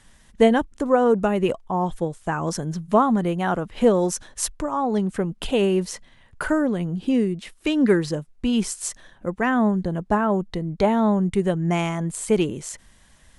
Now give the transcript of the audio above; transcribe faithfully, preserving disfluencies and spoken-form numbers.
Then up the road by the awful thousands, vomiting out of hills, sprawling from caves, curling huge fingers of beasts around and about and down to the man-cities.